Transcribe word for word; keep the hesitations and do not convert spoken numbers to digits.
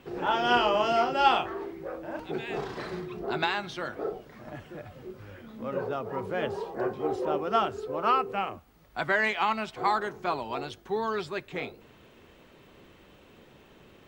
Hello, hello. Huh? A man, sir. What does thou profess? What wouldst thou with us? What art thou? A very honest-hearted fellow, and as poor as the king.